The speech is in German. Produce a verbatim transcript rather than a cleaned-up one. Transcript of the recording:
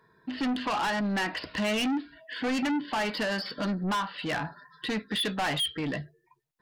sind vor allem Max Payne, Freedom Fighters und Mafia typische Beispiele.